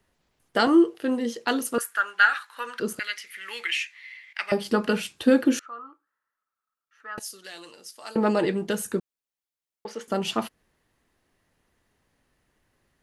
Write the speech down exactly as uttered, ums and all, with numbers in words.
Dann finde ich, alles, was danach kommt, ist relativ logisch. Aber ich glaube, dass Türkisch schon schwer zu lernen ist. Vor allem, wenn man eben das gewöhnt ist, dann schafft